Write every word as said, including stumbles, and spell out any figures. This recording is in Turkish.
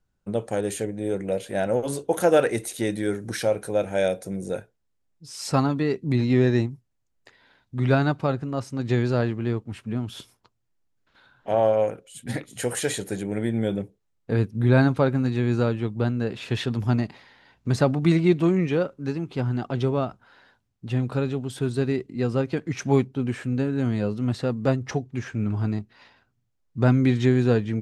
da paylaşabiliyorlar. Yani o, o kadar etki ediyor bu şarkılar hayatımıza. Sana bir bilgi vereyim. Gülhane Parkı'nda aslında ceviz ağacı bile yokmuş, biliyor musun? Aa, çok şaşırtıcı, bunu bilmiyordum. Evet, Gülhane Parkı'nda ceviz ağacı yok. Ben de şaşırdım. Hani mesela bu bilgiyi duyunca dedim ki hani acaba Cem Karaca bu sözleri yazarken üç boyutlu düşündü de mi yazdı? Mesela ben çok düşündüm, hani ben bir ceviz ağacıyım.